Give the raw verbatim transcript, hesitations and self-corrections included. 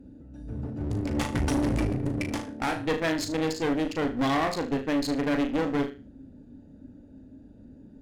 At Defense Minister Richard Marles at Defense Secretary Gilbert